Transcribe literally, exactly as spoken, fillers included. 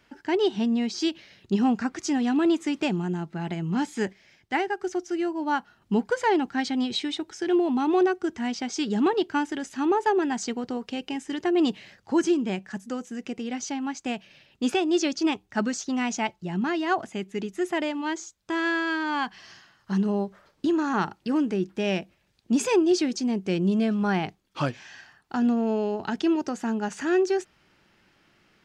科に編入し、日本各地の山について学ばれます。大学卒業後は木材の会社に就職するも間もなく退社し、山に関するさまざまな仕事を経験するために個人で活動を続けていらっしゃいまして、にせんにじゅういちねん株式会社山屋を設立されました。あの今読んでいて、にせんにじゅういちねんってにねんまえ、はい、あの秋元さんがさんじゅっ